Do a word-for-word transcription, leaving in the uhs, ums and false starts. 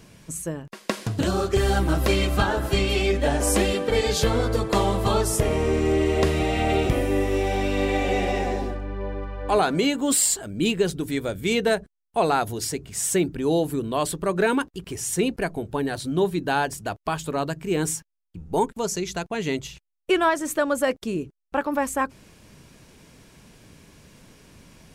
Programa Viva a Vida, sempre junto com você. Olá, amigos, amigas do Viva a Vida. Olá, você que sempre ouve o nosso programa e que sempre acompanha as novidades da Pastoral da Criança. Que bom que você está com a gente. E nós estamos aqui para conversar